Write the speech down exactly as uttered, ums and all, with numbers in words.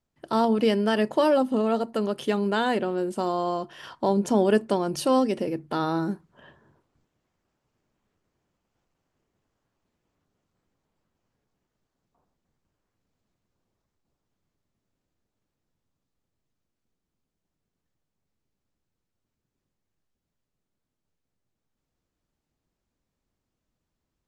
아, 우리 옛날에 코알라 보러 갔던 거 기억나? 이러면서 엄청 오랫동안 추억이 되겠다.